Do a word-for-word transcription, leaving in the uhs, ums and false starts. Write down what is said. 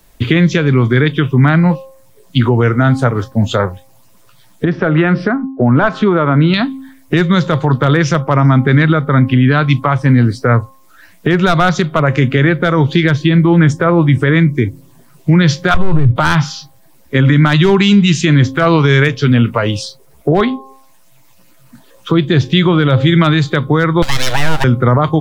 vigencia de los derechos humanos y gobernanza responsable. Esta alianza con la ciudadanía es nuestra fortaleza para mantener la tranquilidad y paz en el Estado. Es la base para que Querétaro siga siendo un Estado diferente, un Estado de paz, el de mayor índice en Estado de Derecho en el país. Hoy soy testigo de la firma de este acuerdo del trabajo